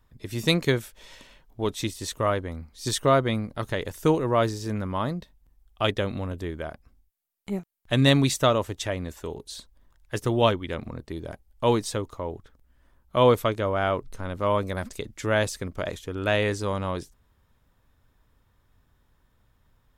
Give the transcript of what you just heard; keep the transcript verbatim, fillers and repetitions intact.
If you think of what she's describing, she's describing, okay, a thought arises in the mind. I don't want to do that. Yeah. And then we start off a chain of thoughts as to why we don't want to do that. Oh, it's so cold. Oh, if I go out, kind of, oh, I'm going to have to get dressed, going to put extra layers on. Oh, it's...